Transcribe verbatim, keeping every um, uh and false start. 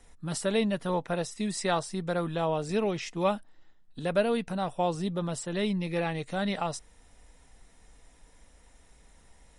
مەسەلەی نەتەوەپەرستی و سیاسی بەرەو لاوازی ڕۆیشتووە لەبەرەوەی پەناخوازی بە مەسەلەی نیگەرانیەکانی ئاست